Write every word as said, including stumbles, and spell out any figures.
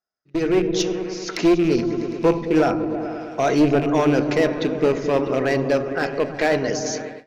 Be rich, skinny, popular, or even own a cape to perform a random act of kindness.